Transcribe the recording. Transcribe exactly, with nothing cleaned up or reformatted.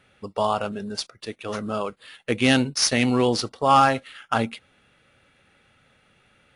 the bottom in this particular mode. Again, same rules apply. I